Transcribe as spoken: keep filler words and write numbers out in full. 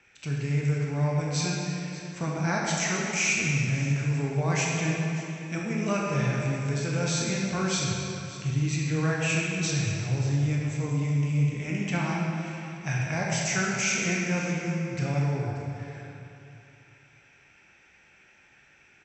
Mister David Robinson from Acts Church in Vancouver, Washington, and we'd love to have you visit us in person. Get easy directions and all the info you need anytime at acts church n w dot org.